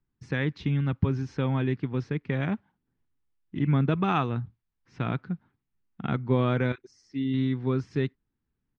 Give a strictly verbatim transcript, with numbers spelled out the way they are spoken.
certinho na posição ali que você quer e manda bala, saca? Agora, se você